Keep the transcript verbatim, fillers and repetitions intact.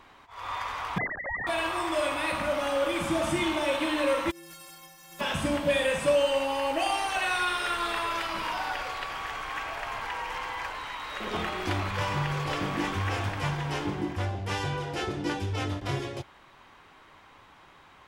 Para el mundo del maestro Mauricio Silva y Junior Ortiz, la Super Sonora.